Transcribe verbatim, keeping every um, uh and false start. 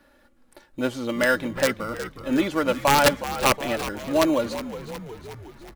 This is American Paper, and these were the five top answers. One was